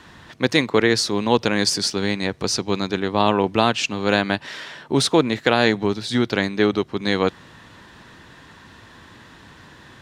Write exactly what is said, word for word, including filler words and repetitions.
Medtem ko res v notranjosti Slovenije pa se bo nadaljevalo oblačno vreme, v vzhodnih krajih bo zjutraj in del dopoldneva